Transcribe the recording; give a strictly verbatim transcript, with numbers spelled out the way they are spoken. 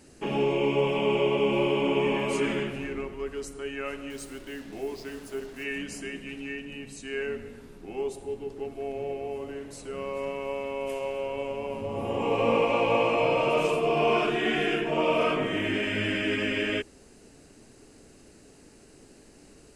Мира, благостояние святых Божьих церквей и соединений всех, Господу помолимся. Господи, помилуй.